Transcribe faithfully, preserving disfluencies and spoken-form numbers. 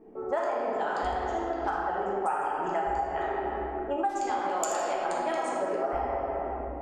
Già realizzate centottanta metri quadri di lavagna. Immaginate ora che al piano superiore